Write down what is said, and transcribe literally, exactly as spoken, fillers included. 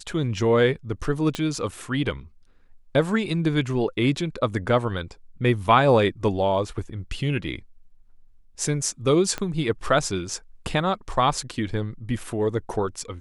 to enjoy the privileges of freedom. Every individual agent of the government may violate the laws with impunity, since those whom he oppresses cannot prosecute him before the courts of